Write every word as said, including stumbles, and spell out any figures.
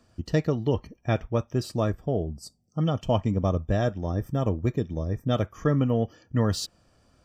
You take a look at what this life holds. I'm not talking about a bad life, not a wicked life, not a criminal, nor a